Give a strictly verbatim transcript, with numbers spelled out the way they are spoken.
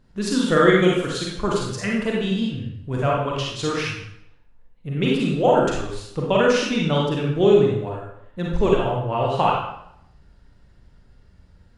This is very good for sick persons and can be eaten without much exertion. In making water toast, the butter should be melted in boiling water and put on while hot.